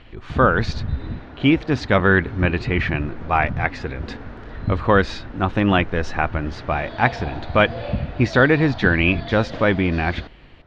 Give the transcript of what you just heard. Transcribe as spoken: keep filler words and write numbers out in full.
First, Keith discovered meditation by accident. Of course, nothing like this happens by accident, but he started his journey just by being naturally